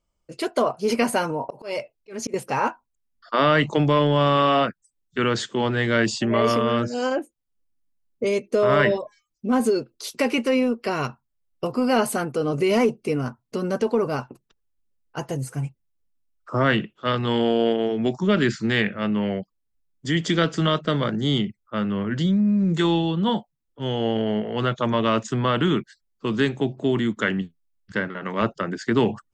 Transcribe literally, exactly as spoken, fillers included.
ちょっと土方さんもお声よろしいですか？はい、こんばんは。よろしくお願いしお願いします。ます。えっはい。と、まずきっかけというか、奥川さんとの出会いっていうのはどんなところがあったんですかね？はい。あのー僕がですね、あの、じゅういちがつの頭に、あの、林業のお、お仲間が集まるそう全国交流会みたいなのがあったんですけど、